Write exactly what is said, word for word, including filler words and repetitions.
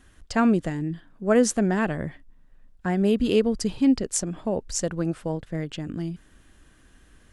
"Tell me, then, what is the matter? I may be able to hint at some hope," said Wingfold very gently.